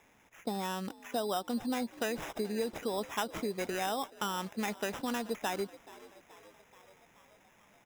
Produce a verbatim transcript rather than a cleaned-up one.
Sam. So welcome to my first Studio Tools how-to video. Um, for my first one, I've decided